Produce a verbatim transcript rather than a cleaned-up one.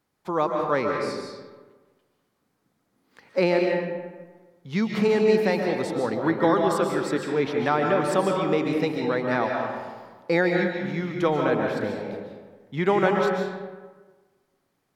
for up praise. And you can be thankful this morning, regardless of your situation. Now, I know some of you may be thinking right now, Aaron, you, you don't understand. You don't understand.